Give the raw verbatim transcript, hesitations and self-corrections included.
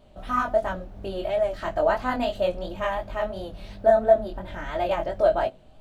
ภาพประจำปีได้เลยค่ะแต่ว่าถ้าในเคสนี้ถ้าถ้ามีเริ่มเริ่มมีปัญหาอะไรอยากจะตรวจบ่อย